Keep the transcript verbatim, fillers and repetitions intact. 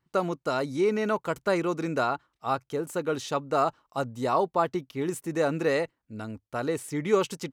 ಸುತ್ತಮುತ್ತ ಏನೇನೋ ಕಟ್ತಾ ಇರೋದ್ರಿಂದ ಆ ಕೆಲ್ಸಗಳ್ ಶಬ್ದ ಅದ್ಯಾವ್ ಪಾಟಿಗ್ ಕೇಳಿಸ್ತಿದೆ ಅಂದ್ರೆ ನಂಗ್ ತಲೆ ಸಿಡ್ಯೋಷ್ಟ್ ಚಿಟ್ಟ.